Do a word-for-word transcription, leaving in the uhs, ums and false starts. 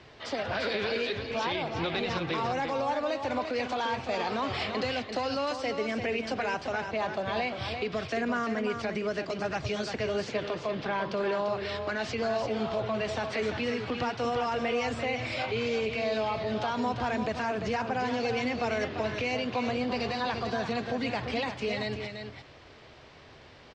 Sí, claro. No tenía sentido. Ahora con los árboles tenemos cubiertas las aceras, ¿no? Entonces los toldos se tenían previsto para las zonas peatonales y por temas administrativos de contratación se quedó desierto el contrato. Y lo, bueno, ha sido un poco un desastre. Yo pido disculpas a todos los almerienses y que lo apuntamos para empezar ya para el año que viene para cualquier inconveniente que tengan las contrataciones públicas, que las tienen.